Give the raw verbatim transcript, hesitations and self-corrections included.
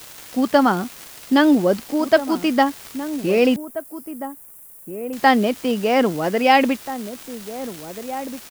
ಕೂತವ ನಂಗ್ ಒದ್ಕೂತ ಕೂತಿದ್ದ ಹೇಳಿ ಕೂತ ಕೂತಿದ್ದ ಹೇಳಿ ನೆತ್ತಿಗೇರ್ ಒದರ್ಯಾಡ್ಬಿಟ್ಟ ನೆತ್ತಿಗೇರ್ ಒದರ್ಯಾಡ್ಬಿಟ್ಟ